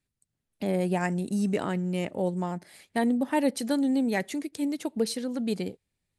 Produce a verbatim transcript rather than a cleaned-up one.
Ee, yani iyi bir anne olman. Yani bu her açıdan önemli ya. Çünkü kendi çok başarılı biri